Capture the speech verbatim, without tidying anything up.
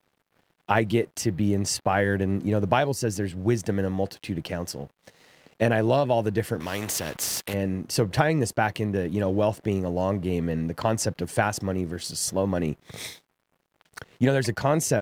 I get to be inspired. And, you know, the Bible says there's wisdom in a multitude of counsel. And I love all the different mindsets. And so tying this back into, you know, wealth being a long game and the concept of fast money versus slow money, you know, there's a concept